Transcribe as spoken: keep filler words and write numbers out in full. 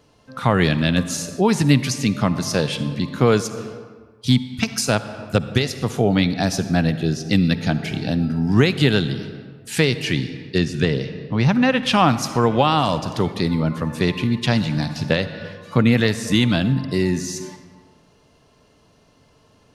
Korean, and it's always an interesting conversation because he picks up the best performing asset managers in the country, and regularly Fairtree is there. We haven't had a chance for a while to talk to anyone from Fairtree. We're changing that today. Cornelis Zeeman is